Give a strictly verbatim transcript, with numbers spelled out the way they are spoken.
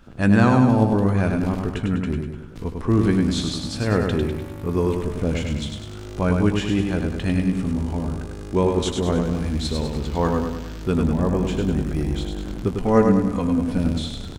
And now Marlborough had an opportunity of proving the sincerity of those professions by which he had obtained from the heart, well described by himself as harder than a marble chimney piece, the pardon of an offense